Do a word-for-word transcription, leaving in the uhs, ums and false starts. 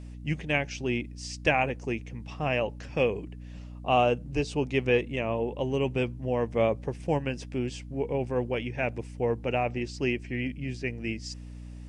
you can actually statically compile code. Uh, this will give it, you know, a little bit more of a performance boost w over what you had before, but obviously if you're using these